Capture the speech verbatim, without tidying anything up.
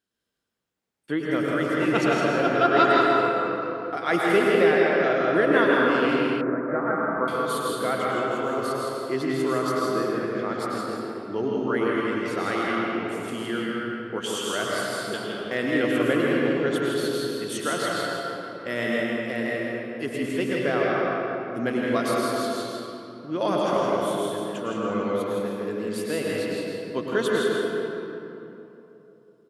Three, no, three things. I think that uh, we're not made, God's purpose, God's will for us isn't for us to live in a constant low-grade anxiety, fear, or stress. And, you know, for many people, Christmas is stressful. And, and if you think about the many blessings, we all have troubles and turmoils and, and these things. But Christmas,